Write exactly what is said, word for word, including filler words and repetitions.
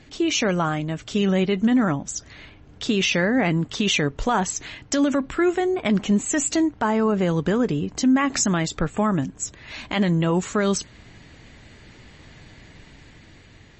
Kieschur line of chelated minerals. Kieschur and Kieschur Plus deliver proven and consistent bioavailability to maximize performance, and a no-frills